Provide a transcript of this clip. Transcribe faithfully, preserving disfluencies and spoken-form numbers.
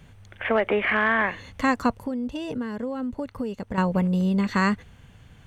สวัสดีค่ะค่ะขอบคุณที่มาร่วมพูดคุยกับเราวันนี้นะคะ